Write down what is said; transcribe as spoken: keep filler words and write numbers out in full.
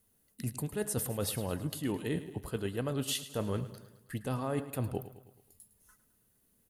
Il complète sa formation à l'ukiyo-e auprès de Yamanouchi Tamon, puis d'Arai Kampo.